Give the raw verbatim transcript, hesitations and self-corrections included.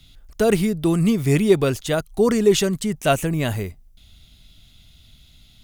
तर ही दोन्ही व्हेरिएबल्सच्या कोरिलेशनची चाचणी आहे.